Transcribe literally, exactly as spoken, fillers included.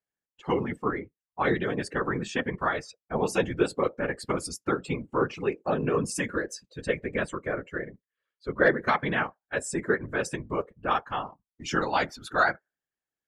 totally free. All you're doing is covering the shipping price, and we'll send you this book that exposes thirteen virtually unknown secrets to take the guesswork out of trading. So grab your copy now at secret investing book dot com. Be sure to like, subscribe,